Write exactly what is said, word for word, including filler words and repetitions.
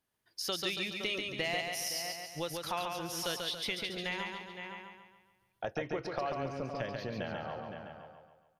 So, so do you think, think that's what's causing such tension now? I think what's causing some tension now